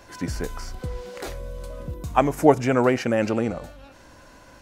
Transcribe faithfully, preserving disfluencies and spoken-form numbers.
sixty-six. I'm a fourth generation Angelino.